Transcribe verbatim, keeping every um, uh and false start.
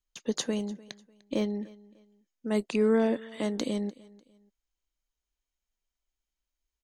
between in Meguro and in